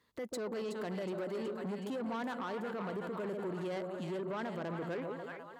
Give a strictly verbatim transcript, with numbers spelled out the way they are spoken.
தொகையை கண்டறிவதில் முக்கியமான ஆய்வக மதிப்புகளுக்குரிய இயல்பான வரம்புகள்